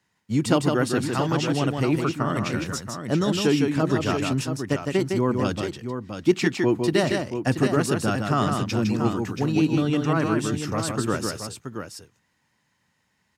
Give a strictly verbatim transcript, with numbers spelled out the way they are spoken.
You tell, you tell Progressive, Progressive how much you want to pay for car insurance, insurance and they'll show you coverage options that fit your budget. Get your quote today at Progressive dot com to join the over twenty-eight million drivers who trust Progressive.